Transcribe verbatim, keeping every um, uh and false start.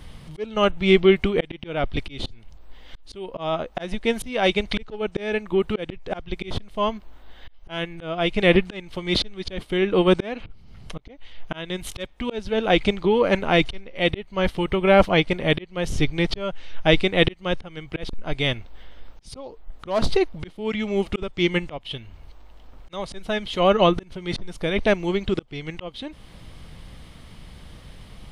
will not be able to edit your application. So uh, as you can see, I can click over there and go to edit application form, and uh, I can edit the information which I filled over there. Okay, and in step two as well, I can go and I can edit my photograph, I can edit my signature, I can edit my thumb impression again. So cross check before you move to the payment option. Now since I'm sure all the information is correct, I'm moving to the payment option.